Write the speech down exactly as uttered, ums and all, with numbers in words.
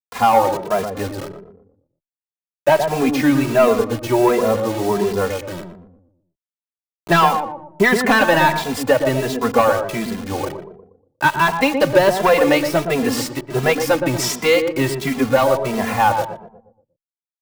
power that Christ gives us. That's when we truly know that the joy of the Lord is our strength. Now, here's kind of an action step in this regard of choosing joy. I, I think the best way to make something to, st- to make something stick is to developing a habit.